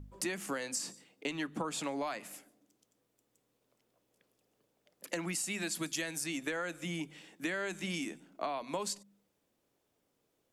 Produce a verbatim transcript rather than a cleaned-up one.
difference in your personal life. And we see this with Gen Z. They're the, they're the uh, most